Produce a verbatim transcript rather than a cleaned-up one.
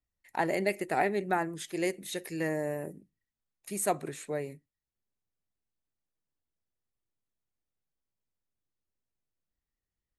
على انك تتعامل مع المشكلات بشكل آه، فيه صبر شوية.